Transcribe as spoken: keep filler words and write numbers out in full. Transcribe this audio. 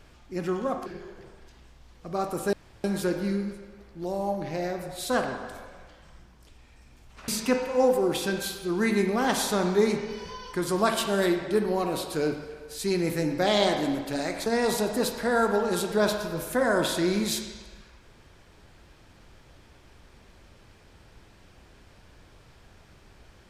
interrupted about the things that you long have settled. We skipped over since the reading last Sunday because the lectionary didn't want us to see anything bad in the text. It says that this parable is addressed to the Pharisees.